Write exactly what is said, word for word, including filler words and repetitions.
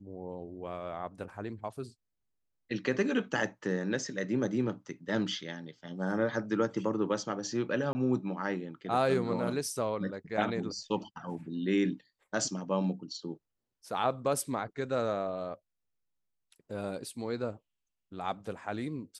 و- وعبد الحليم حافظ. الكاتيجوري بتاعت الناس القديمة دي ما بتقدمش يعني، فاهم؟ انا لحد دلوقتي برضو بسمع، بس بيبقى لها مود معين كده، فاهم؟ ايوه، ما اللي انا هو لسه اقول لك يعني قهوة ال- الصبح او بالليل اسمع بقى ام كلثوم. ساعات بسمع كده. آه اسمه ايه ده؟ لعبد الحليم.